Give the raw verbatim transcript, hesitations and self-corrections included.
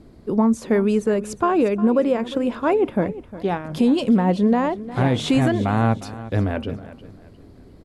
Once her visa expired, nobody actually hired her. Yeah. Can you imagine that? I She's cannot an... imagine.